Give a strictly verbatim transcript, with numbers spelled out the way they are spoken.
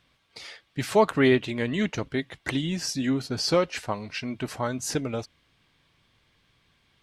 Before creating a new topic, please use the search function to find similar.